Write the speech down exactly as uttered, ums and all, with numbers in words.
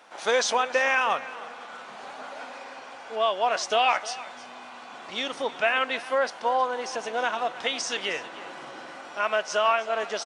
First one down. Well, what a start. Beautiful boundary first ball, and then he says, I'm going to have a piece of you. Ahmadzai, I'm going to just